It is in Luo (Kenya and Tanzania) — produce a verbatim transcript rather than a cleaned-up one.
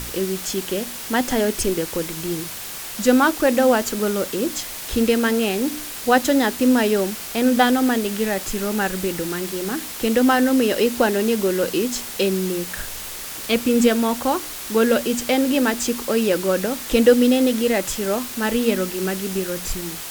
e wi chike matayo timbe kod din. Joma kwedo wach golo ich kinde mang'eny wacho nyathi mayom en dhano ma nigi ratiro mar bedo mangima kendo mano miyo ikwano ni golo ich en nek. E pinje moko, golo ich en gima chik oyie godo kendo mine nigi ratiro mar yiero gima gibiro timo.